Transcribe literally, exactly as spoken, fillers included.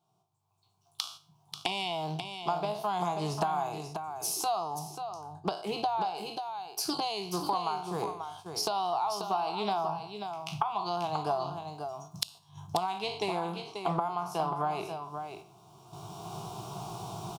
And, and my best friend my had best just, died. just died. So, so, but he died. But he died two days before, two days my, before trip. my trip. So I was so like, you know, like, you know, I'm gonna go ahead and go. go ahead and go. When I get there, I get there I'm by myself, I'm by right? Myself, right?